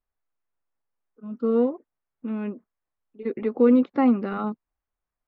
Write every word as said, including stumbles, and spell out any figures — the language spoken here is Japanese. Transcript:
ほんと？うん、りゅ旅行に行きたいんだ。